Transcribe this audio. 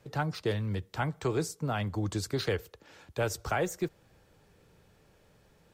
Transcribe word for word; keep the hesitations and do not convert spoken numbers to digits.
Tankstellen mit Tanktouristen ein gutes Geschäft. Das Preisgefüge